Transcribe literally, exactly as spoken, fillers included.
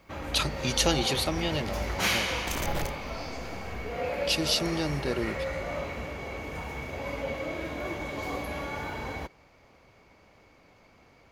이천이십삼 년에 나온 건데 칠십 년대를